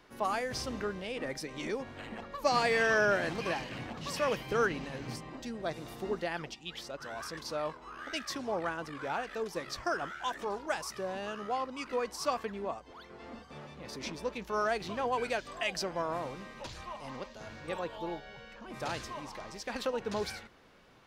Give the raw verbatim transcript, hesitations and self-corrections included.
fire some grenade eggs at you. Fire! And look at that. You start with thirty, and those do, I think, four damage each, so that's awesome. So I think two more rounds and we got it. Those eggs hurt. I'm off for a rest, and while the mucoids soften you up. Yeah, so she's looking for her eggs. You know what? We got eggs of our own. And what the? We have, like, little... How am I dying to these guys? These guys are, like, the most